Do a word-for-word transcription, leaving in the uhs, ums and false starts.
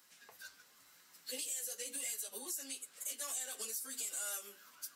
It adds up. They do add up. But who send me? It don't add up when it's freaking um